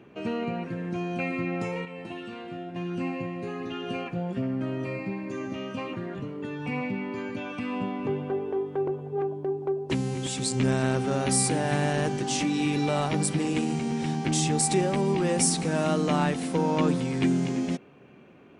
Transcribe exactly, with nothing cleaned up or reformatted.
She's never said that she loves me, but she'll still risk her life for you.